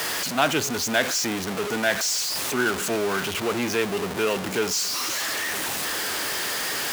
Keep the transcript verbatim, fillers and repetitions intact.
not just this next season, but the next three or four, just what he's able to build, because